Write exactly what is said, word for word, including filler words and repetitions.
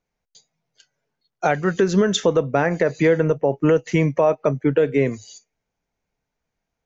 Advertisements for the bank appeared in the popular theme park computer game.